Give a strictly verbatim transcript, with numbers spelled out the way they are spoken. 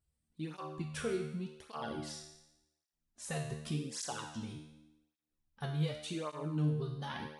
"You have betrayed me twice," said the king sadly, "and yet you are a noble knight.